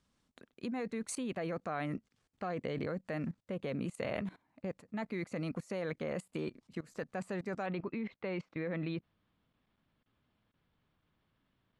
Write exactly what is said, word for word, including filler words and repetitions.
imeytyykö siitä jotain taiteilijoiden tekemiseen? Et näkyykö se niinku selkeästi, just, että tässä nyt jotain niinku yhteistyöhön liittyy?